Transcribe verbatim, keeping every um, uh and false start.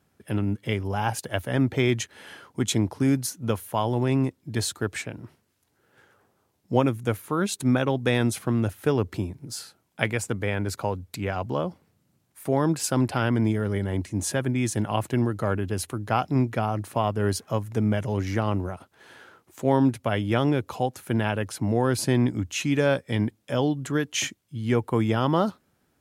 and a Last F M page, which includes the following description. One of the first metal bands from the Philippines, I guess the band is called Diablo, formed sometime in the early nineteen seventies and often regarded as forgotten godfathers of the metal genre. Formed by young occult fanatics Morrison Uchida and Eldritch Yokoyama,